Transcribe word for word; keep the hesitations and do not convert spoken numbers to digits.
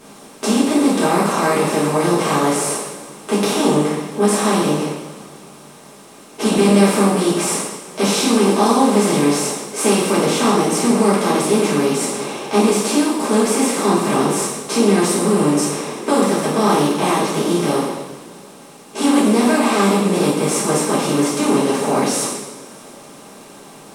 Deep in the dark heart of the royal palace, the king was hiding. He'd been there for weeks, eschewing all visitors, save for the shamans who worked on his injuries, and his two closest confidants to nurse wounds, both of the body and the ego. He would never have admitted this was what he was doing, of course.